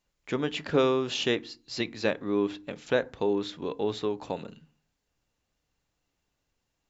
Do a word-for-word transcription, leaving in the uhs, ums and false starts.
geometrical shapes zigzag roofs and flagpoles were also common